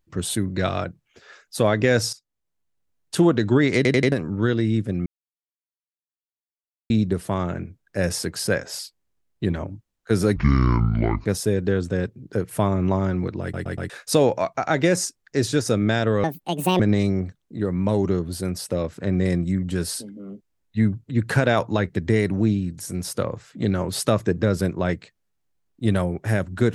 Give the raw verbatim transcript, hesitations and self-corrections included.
pursue God. So I guess to a degree, it, it didn't really even be defined as success, you know, because like, like I said, there's that, that fine line with like, like, like, so I guess it's just a matter of examining your motives and stuff. And then you just, mm-hmm. you, you cut out like the dead weeds and stuff, you know, stuff that doesn't like, you know, have good